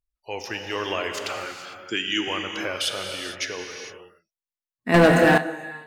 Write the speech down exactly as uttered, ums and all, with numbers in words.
over your lifetime that you want to pass on to your children. I love that.